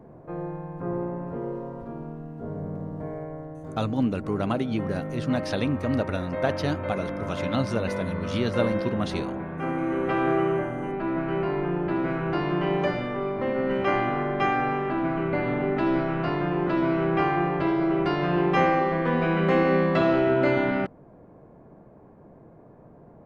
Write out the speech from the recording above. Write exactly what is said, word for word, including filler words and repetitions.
El món del programari lliure és un excel·lent camp d'aprenentatge per als professionals de les tecnologies de la informació.